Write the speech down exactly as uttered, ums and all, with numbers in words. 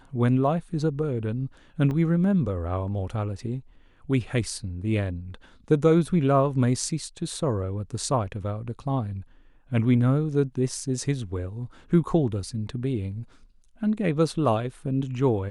when life is a burden and we remember our mortality, we hasten the end, that those we love may cease to sorrow at the sight of our decline, and we know that this is his will, who called us into being, and gave us life and joy